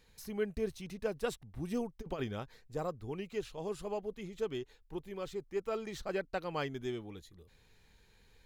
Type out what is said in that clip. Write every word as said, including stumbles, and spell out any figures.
সিমেন্টের চিঠিটা জাস্ট বুঝে উঠতে পারি না যারা ধোনিকে সহ সভাপতি হিসেবে প্রতি মাসে তেতাল্লিশ হাজার টাকা মাইনে দেবে বলেছিল।